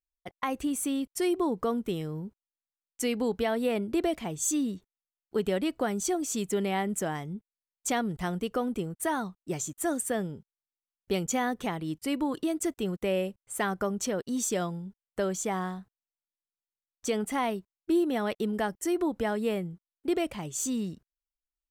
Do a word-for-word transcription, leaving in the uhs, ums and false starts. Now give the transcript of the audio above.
I T C 水舞广场，水舞表演你要开始，为着你观赏时阵的安全，请唔通伫广场走，也是做耍，并且徛离水舞演出场地三公尺以上。多谢。精彩美妙的音乐水舞表演，你要开始。